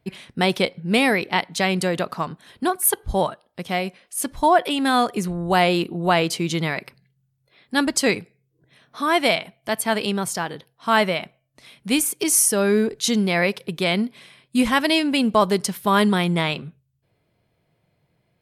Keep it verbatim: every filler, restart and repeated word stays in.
make it mary at jane doe dot com, not support, okay? Support email is way, way too generic. Number two, hi there. That's how the email started. Hi there. This is so generic. Again, you haven't even been bothered to find my name.